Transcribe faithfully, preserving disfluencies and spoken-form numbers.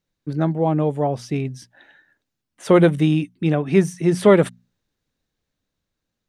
was number one overall seeds. Sort of the you know, his his sort of